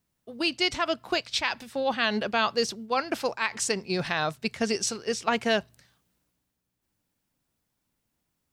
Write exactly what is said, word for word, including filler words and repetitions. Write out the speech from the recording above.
we did have a quick chat beforehand about this wonderful accent you have, because it's it's like a